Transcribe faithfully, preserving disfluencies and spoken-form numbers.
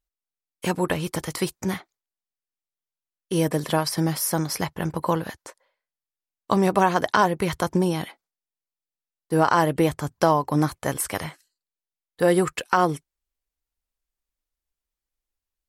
Jag borde ha hittat ett vittne. Edel drar sig mössan och släpper den på golvet. Om jag bara hade arbetat mer. Du har arbetat dag och natt, älskade. Du har gjort allt.